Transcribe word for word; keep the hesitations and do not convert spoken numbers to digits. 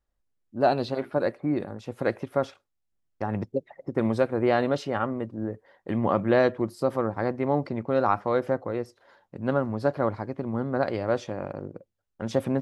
لا انا شايف فرق كتير، انا شايف فرق كتير فشخ. يعني بالذات في حته المذاكره دي، يعني ماشي يا عم ال- المقابلات والسفر والحاجات دي ممكن يكون العفويه فيها كويس، انما المذاكره والحاجات المهمه لا يا باشا. انا شايف ان